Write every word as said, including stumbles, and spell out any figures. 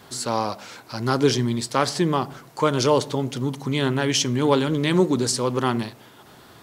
sa nadležnim ministarstvima, koja nažalost u ovom trenutku nije na najvišem nivou, ali oni ne mogu da se odbrane